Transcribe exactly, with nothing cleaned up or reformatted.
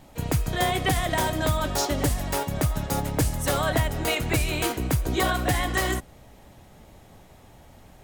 Rey de la noche, so let me be your